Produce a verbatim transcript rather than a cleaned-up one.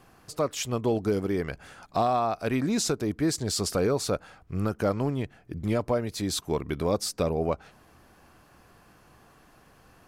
достаточно долгое время. А релиз этой песни состоялся накануне Дня памяти и скорби, двадцать второго